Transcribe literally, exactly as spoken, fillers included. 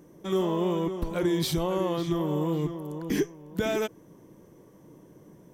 پریشان و در